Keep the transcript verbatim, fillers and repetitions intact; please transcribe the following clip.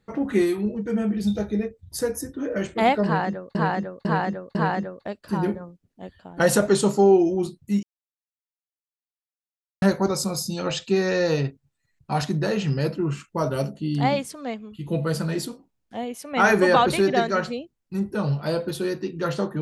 Porque um impermeabilizante daquele é setecentos reais É praticamente, caro, caro, caro, caro, é entendeu? caro, é caro. Aí se a pessoa for us- e a recordação assim, eu acho que é acho que dez metros quadrados É que, isso mesmo, que compensa, não é isso? é isso mesmo. Aí, Pro velho, a balde pessoa ia ter que grande, gastar. viu? Então, aí a pessoa ia ter que gastar o quê?